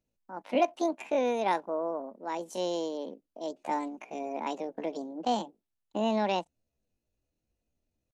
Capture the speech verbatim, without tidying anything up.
어 블랙핑크라고 와이지에 있던 그 아이돌 그룹이 있는데 얘네 노래